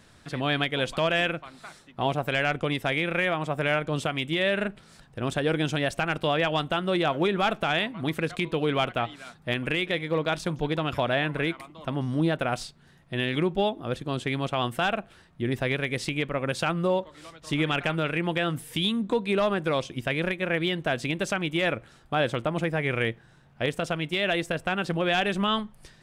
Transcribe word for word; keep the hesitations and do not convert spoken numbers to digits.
Se mueve Michael Storer. Vamos a acelerar con Izaguirre. Vamos a acelerar con Samitier. Tenemos a Jorgensen y a Stannard todavía aguantando. Y a Will Barta, ¿eh? Muy fresquito Will Barta. Enric hay que colocarse un poquito mejor, ¿eh? Enric, estamos muy atrás en el grupo. A ver si conseguimos avanzar. Y un Izaguirre que sigue progresando. Sigue marcando el ritmo. Quedan cinco kilómetros. Izaguirre que revienta. El siguiente es Samitier. Vale, soltamos a Izaguirre. Ahí está Samitier. Ahí está Stannard. Se mueve Aresman.